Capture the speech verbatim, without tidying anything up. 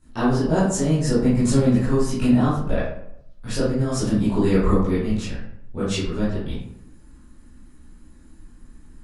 I was about saying something concerning the Kosekin alphabet, or something else of an equally appropriate nature, when she prevented me.